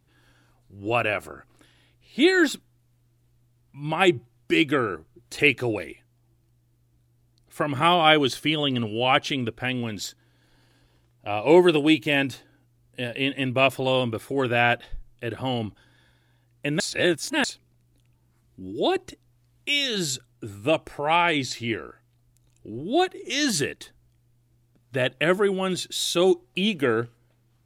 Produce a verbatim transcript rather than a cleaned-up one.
Whatever. Here's my bigger takeaway from how I was feeling and watching the Penguins uh, over the weekend in, in Buffalo and before that at home. And that's, it's not. What is the prize here? What is it that everyone's so eager